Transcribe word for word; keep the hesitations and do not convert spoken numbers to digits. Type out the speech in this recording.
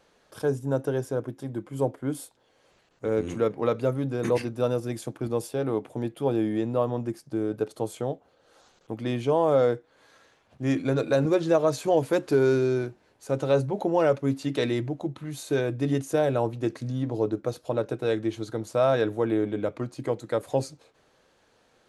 très inintéressé à la politique de plus en plus. Heu, tu Mmh. l'as on l'a bien vu dès lors des dernières élections présidentielles. Au premier tour, il y a eu énormément d'ex de d'abstention. Donc les gens, heu, les la la nouvelle génération, en fait, heu, s'intéresse beaucoup moins à la politique. Elle est beaucoup plus, heu, déliée de ça. Elle a envie d'être libre, de pas se prendre la tête avec des choses comme ça et elle voit les les la politique, en tout cas France